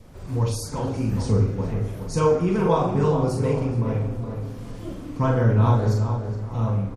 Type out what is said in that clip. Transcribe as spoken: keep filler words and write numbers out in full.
more skulking sort of way. So even while Bill was making my primary novels, um,